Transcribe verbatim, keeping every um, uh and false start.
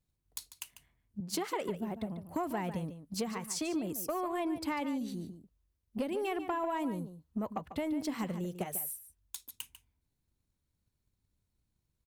Jihar Ibadan ko Badin jiha ce mai tsohon tarihi. Garin Yarbawa ne makwabtan jihar Legas.